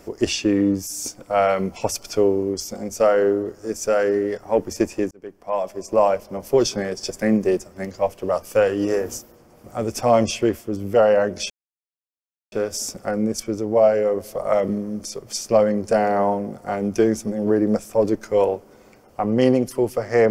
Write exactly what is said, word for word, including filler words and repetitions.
issues, um, hospitals, and so it's a Holby City is a big part of his life, and unfortunately it's just ended, I think, after about thirty years. At the time, Sharif was very anxious, and this was a way of um, sort of slowing down and doing something really methodical and meaningful for him.